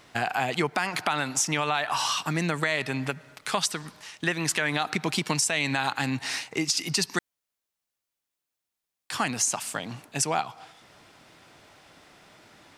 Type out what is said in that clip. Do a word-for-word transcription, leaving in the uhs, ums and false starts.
uh, uh, your bank balance and you're like, oh, I'm in the red and the cost of living is going up. People keep on saying that, and it, it just brings kind of suffering as well.